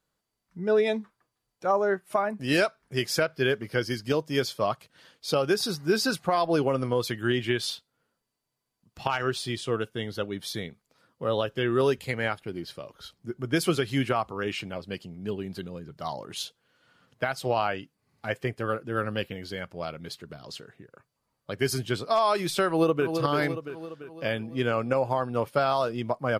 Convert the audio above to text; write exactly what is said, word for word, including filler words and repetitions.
million dollar fine? Yep. He accepted it because he's guilty as fuck. So this is this is probably one of the most egregious piracy sort of things that we've seen, where like they really came after these folks. But this was a huge operation that was making millions and millions of dollars. That's why I think they're they're going to make an example out of Mister Bowser here. Like this is just, oh, you serve a little bit of time, and you know, no harm, no foul. You might